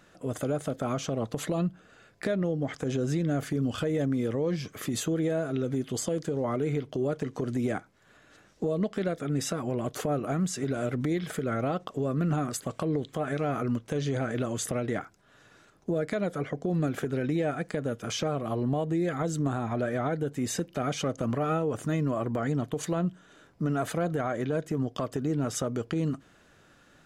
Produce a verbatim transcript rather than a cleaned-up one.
وثلاثة عشر طفلا كانوا محتجزين في مخيم روج في سوريا الذي تسيطر عليه القوات الكردية. ونقلت النساء والأطفال أمس إلى أربيل في العراق، ومنها استقلوا الطائرة المتجهة إلى أستراليا. وكانت الحكومة الفيدرالية أكدت الشهر الماضي عزمها على إعادة ستة عشرة امرأة واثنين وأربعين طفلا من أفراد عائلات مقاتلين سابقين